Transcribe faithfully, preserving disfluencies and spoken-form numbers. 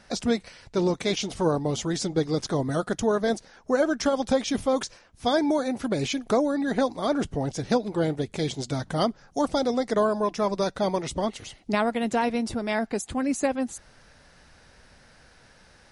Last week, the locations for our most recent Big Let's Go America Tour events. Wherever travel takes you, folks, find more information. Go earn your Hilton Honors Points at Hilton Grand Vacations dot com or find a link at R M World Travel dot com under sponsors. Now we're going to dive into America's twenty-seventh